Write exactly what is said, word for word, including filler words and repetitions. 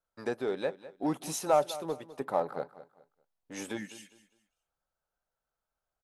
Ne de öyle. Ultisini açtı mı bitti kanka. Yüzde yüz.